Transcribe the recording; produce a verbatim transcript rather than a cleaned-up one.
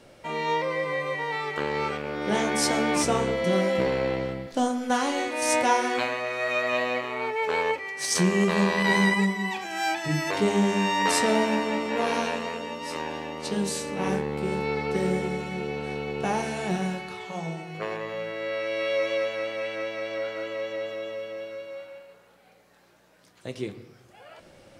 Lanterns on the, the night sky, see the moon begin to rise, just like it did back home. Thank you.